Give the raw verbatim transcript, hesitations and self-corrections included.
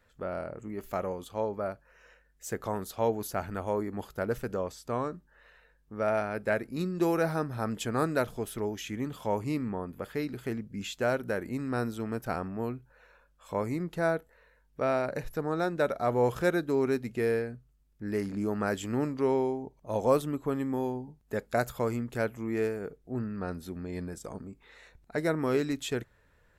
و روی فرازها و سکانس‌ها و صحنه‌های مختلف داستان و در این دوره هم همچنان در خسرو و شیرین خواهیم ماند و خیلی خیلی بیشتر در این منظومه تأمل خواهیم کرد و احتمالاً در اواخر دوره دیگه لیلی و مجنون رو آغاز میکنیم و دقت خواهیم کرد روی اون منظومه نظامی. اگر مایلید شرکت